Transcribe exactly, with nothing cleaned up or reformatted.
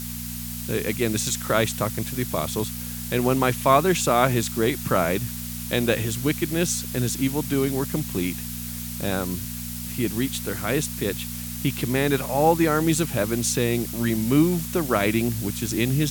Again, this is Christ talking to the apostles. And when my Father saw his great pride and that his wickedness and his evil doing were complete, um, he had reached their highest pitch, he commanded all the armies of heaven, saying, remove the writing which is in his